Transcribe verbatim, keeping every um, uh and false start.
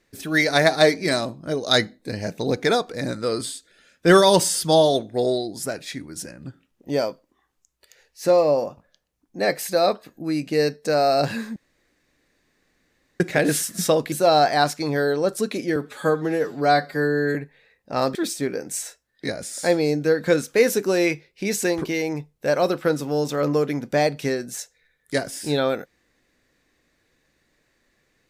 Three, I, I, you know, I, I had to look it up, and those, they were all small roles that she was in. Yep. So, next up, we get, uh, kind of sulky, uh, asking her, let's look at your permanent record, um, for students. Yes. I mean, they're, because basically, he's thinking that other principals are unloading the bad kids. Yes. You know, and